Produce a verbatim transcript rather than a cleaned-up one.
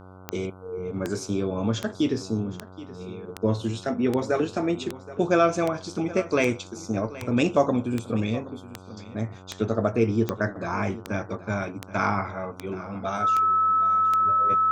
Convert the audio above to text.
É, mas assim, eu amo a Shakira, assim, Shakira, assim eu gosto justamente, eu gosto dela justamente porque ela é uma artista muito eclética, assim, ela também toca muitos instrumentos, né? Acho que ela toca bateria, toca gaita, toca guitarra, violão, baixo.